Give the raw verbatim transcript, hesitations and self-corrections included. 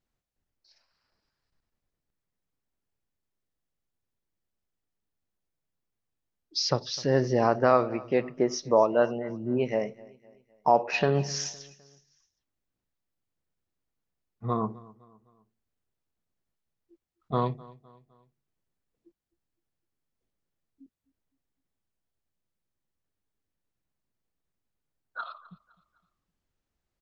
सबसे ज्यादा विकेट किस बॉलर ने ली है? ऑप्शंस। हाँ। हाँ।